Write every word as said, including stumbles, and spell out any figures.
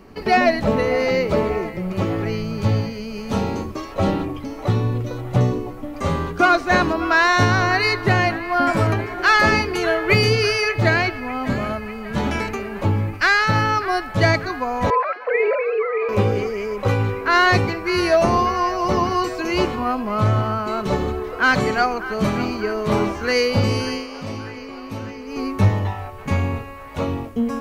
Daddy, take me, please, 'cause I'm a mighty tight woman. I mean a real tight woman. I'm a jack of all. I can be your sweet woman. I can also be your slave.